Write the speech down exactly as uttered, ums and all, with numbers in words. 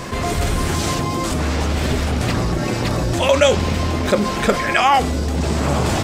Oh no! Come, come here. No!